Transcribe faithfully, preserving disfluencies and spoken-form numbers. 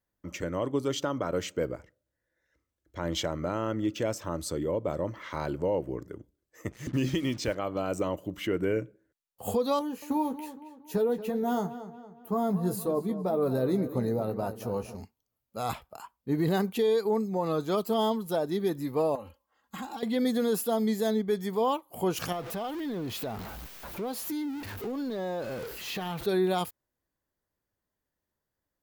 کنار گذاشتم براش ببر. پنجشنبه هم یکی از همسایه‌ها برام حلوا آورده بود. می‌بینید چقدر وضعم خوب شده؟ خدا رو شکر. چرا که نه؟ تو هم حسابی برادری میکنی برای بچه هاشون. به به. میبینم که اون مناجات هم زدی به دیوار. اگه میدونستم میزنی به دیوار خوشخط‌تر مینوشتم. راستی اون شهرداری رفت